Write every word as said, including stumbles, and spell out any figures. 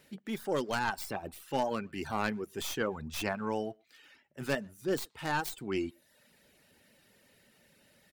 Before last, I'd fallen behind with the show in general, and then this past week,